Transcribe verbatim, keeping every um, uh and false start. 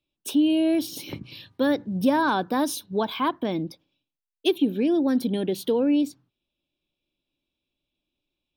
Tears. But yeah, that's what happened. If you really want to know the stories,